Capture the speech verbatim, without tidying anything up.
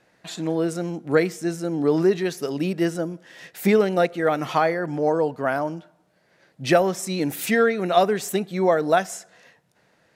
nationalism, racism, religious elitism, feeling like you're on higher moral ground, jealousy and fury when others think you are less